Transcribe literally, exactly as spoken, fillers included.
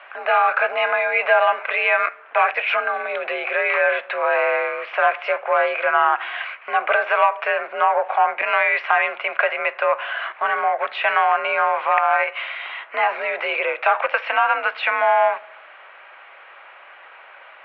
Da, kad nemaju idealan prijem, praktično ne umeju da igraju, jer to je selekcija koja igra na, na brze lopte, mnogo kombinuju i samim tim kad im je to onemogućeno, oni ovaj, ne znaju da igraju. Tako da se nadam da ćemo